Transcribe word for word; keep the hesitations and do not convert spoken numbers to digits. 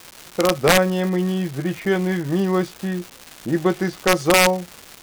страдания мы не изречены в милости, ибо Ты сказал: